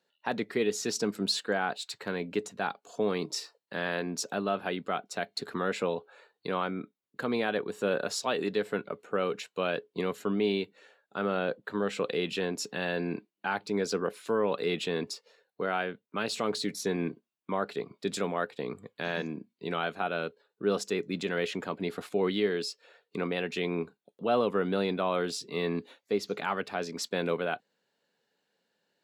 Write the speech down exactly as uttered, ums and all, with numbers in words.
had to create a system from scratch to kind of get to that point. And I love how you brought tech to commercial. You know, I'm coming at it with a, a slightly different approach, but, you know, for me, I'm a commercial agent and acting as a referral agent where I my strong suit's in marketing, digital marketing. And, you know, I've had a real estate lead generation company for four years, you know, managing well over a million dollars in Facebook advertising spend over that.